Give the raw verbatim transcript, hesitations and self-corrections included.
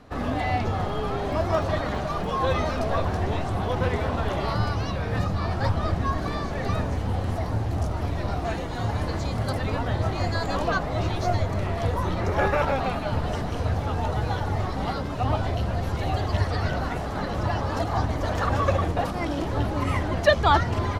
ちょっと待って。